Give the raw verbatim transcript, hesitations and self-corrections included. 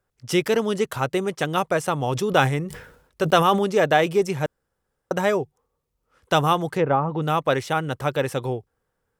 जेकर मुंहिंजे खाते में चङा पैसा मौजूद आहिनि, त तव्हां मुंहिंजी अदाइगीअ जी हद छो न वधायो? तव्हां मूंखे राहगुनाह परेशान नथा करे सघो।